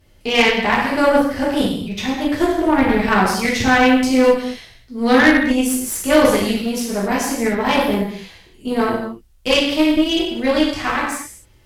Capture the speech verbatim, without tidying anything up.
And that could go with cooking. You're trying to cook more in your house. You're trying to learn these skills that you can use for the rest of your life. And, you know, it can be really tax